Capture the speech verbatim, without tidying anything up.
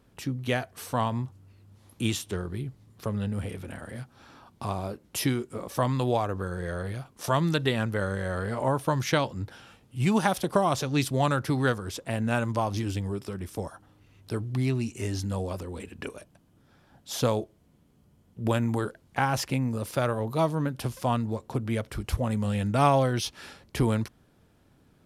to get from East Derby, from the New Haven area, uh, to uh, from the Waterbury area, from the Danbury area, or from Shelton, you have to cross at least one or two rivers, and that involves using Route thirty-four. There really is no other way to do it. So when we're asking the federal government to fund what could be up to twenty million dollars to improve